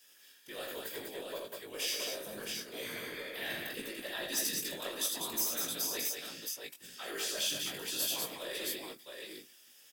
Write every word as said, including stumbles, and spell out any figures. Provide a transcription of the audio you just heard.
be like, okay, well, like, okay, what should I Irish? And it, it, I just didn't like the response. I'm just like, I'm just like, Irish session, Irish session, play, play, play.